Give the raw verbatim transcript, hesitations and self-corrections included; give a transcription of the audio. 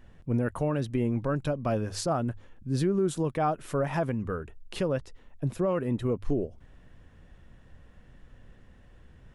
When their corn is being burnt up by the sun, the Zulus look out for a heaven bird, kill it, and throw it into a pool.